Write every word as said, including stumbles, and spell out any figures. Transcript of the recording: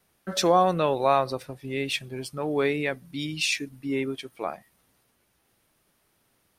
To all known laws of aviation, there is no way a bee should be able to fly.